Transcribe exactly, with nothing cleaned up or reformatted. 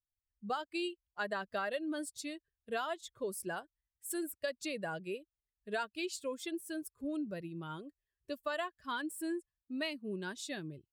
باقٕے اداکارن منٛز چھِ راج کھوسلا سنٛز کچے دھاگے، راکیش روشن سنٛز خون بٔری مانگ تہٕ فرح خان سنٛز میں ہوں نا شٲمِل۔